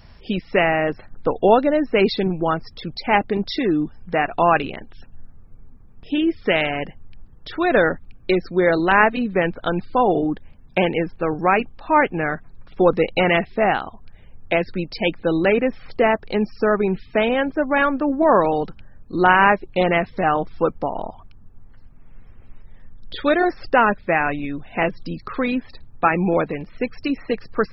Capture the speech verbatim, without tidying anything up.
He says the organization wants to tap into that audience. He said, Twitter is where live events unfold and is the right partner for the N F L as we take the latest step in serving fans around the world live N F L football. Twitter stock value has decreased by more than sixty-six percent